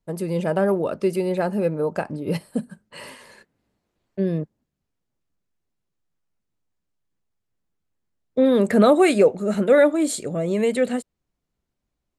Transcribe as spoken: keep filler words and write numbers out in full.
嗯，旧金山，但是我对旧金山特别没有感觉。嗯嗯，可能会有很多人会喜欢，因为就是它